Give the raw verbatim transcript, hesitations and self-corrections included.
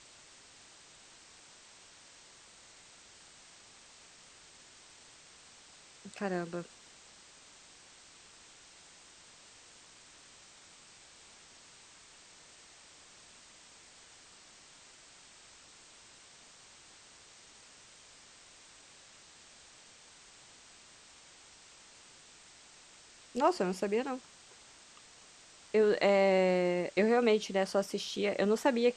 Caramba. Nossa, eu não sabia não. Eu, é, eu realmente, né, só assistia. Eu não sabia